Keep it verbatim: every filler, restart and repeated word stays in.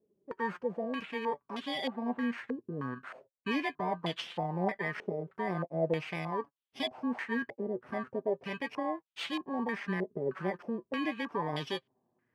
It is designed for your ever-evolving sleep needs. Need a bed that's firmer or softer on either side? Helps you sleep at a comfortable temperature? Sleep Number smart beds let you individualize it